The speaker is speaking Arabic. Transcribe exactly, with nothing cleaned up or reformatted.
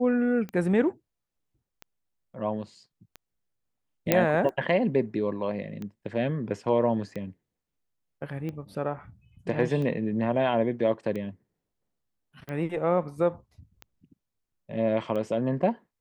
ليفربول كازيميرو. راموس. يعني أنا كنت ياه، اتخيل بيبي والله، يعني انت فاهم، بس هو راموس يعني. غريبة بصراحة. تحس ان ماشي. ان هلاقي على بيبي اكتر يعني. غريبة اه بالظبط. آه خلاص، اسألني انت.